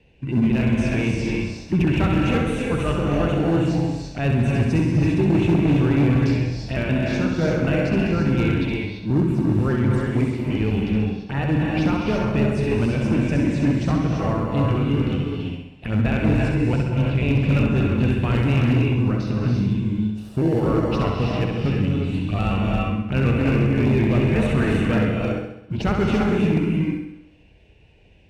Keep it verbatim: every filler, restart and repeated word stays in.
In the United States, feature chocolate chips or chocolate marshmallows as its distinguishing ingredient, and circa nineteen thirty-eight, Ruth Graves Wakefield added chopped up bits from an Nestle semi-sweet chocolate bar into a cookie, and that is what became kind of the defining recipe for chocolate chip cookies. Um, I don't know if you know anything about the history, but uh, the chocolate chip cookie